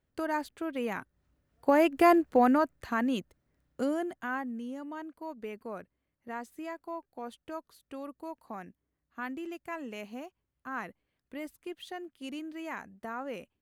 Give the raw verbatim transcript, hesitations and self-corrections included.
ᱡᱩᱠᱛᱚᱨᱟᱥᱴᱨᱚ ᱨᱮᱭᱟᱜ ᱠᱚᱭᱮᱠᱜᱟᱱ ᱯᱚᱱᱚᱛ ᱛᱷᱟᱹᱱᱤᱛ ᱟᱹᱱ ᱟᱨ ᱱᱤᱭᱚᱢᱟᱱ ᱠᱚ ᱵᱮᱜᱚᱨ ᱨᱟᱹᱥᱤᱭᱟᱹ ᱠᱚ ᱠᱚᱥᱴᱚᱠᱚ ᱥᱴᱳᱨ ᱠᱚ ᱠᱷᱚᱱ ᱦᱟᱺᱰᱤ ᱞᱮᱠᱟᱱ ᱞᱮᱦᱮ ᱟᱨ ᱯᱨᱮᱥᱠᱨᱤᱯᱥᱚᱱ ᱠᱤᱨᱤᱧ ᱨᱮᱭᱟᱜ ᱫᱟᱣ ᱮ